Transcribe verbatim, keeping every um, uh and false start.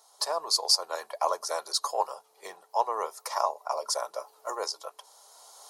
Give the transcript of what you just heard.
The town was also named Alexander's Corner in honor of Cal Alexander, a resident.